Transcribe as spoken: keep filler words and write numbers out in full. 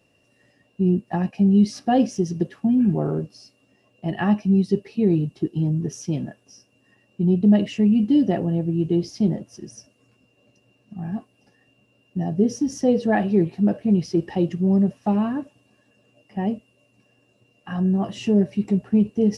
You, I can use spaces between words, and I can use a period to end the sentence. You need to make sure you do that whenever you do sentences. All right. Now this is, says right here, you come up here and you see page one of five. Okay. I'm not sure if you can print this